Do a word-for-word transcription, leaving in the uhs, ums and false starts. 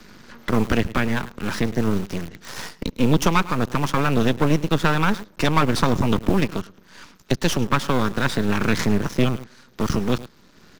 romper España, la gente no lo entiende. Y, y mucho más cuando estamos hablando de políticos, además, que han malversado fondos públicos. Este es un paso atrás en la regeneración, por supuesto.